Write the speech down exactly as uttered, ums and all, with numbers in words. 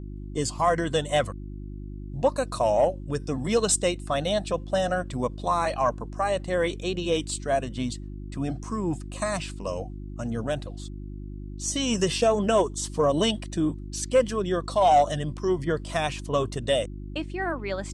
is harder than ever. Book a call with the Real Estate Financial Planner to apply our proprietary eighty-eight strategies to improve cash flow on your rentals. See the show notes for a link to schedule your call and improve your cash flow today. If you're a real estate